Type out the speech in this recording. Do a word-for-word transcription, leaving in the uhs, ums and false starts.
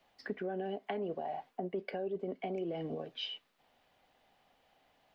It could run anywhere and be coded in any language.